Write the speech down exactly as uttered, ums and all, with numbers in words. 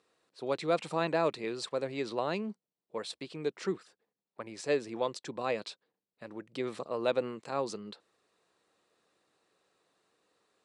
So what you have to find out is whether he is lying or speaking the truth when he says he wants to buy it and would give eleven thousand.